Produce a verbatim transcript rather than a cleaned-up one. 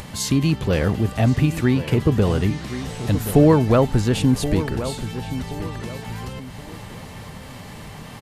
a C D player with M P three capability, and four well-positioned speakers.